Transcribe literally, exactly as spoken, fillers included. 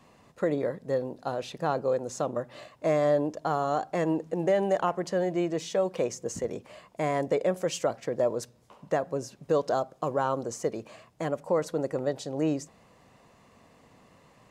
prettier than uh, Chicago in the summer, and, uh, and and then the opportunity to showcase the city and the infrastructure that was that was built up around the city, and of course when the convention leaves,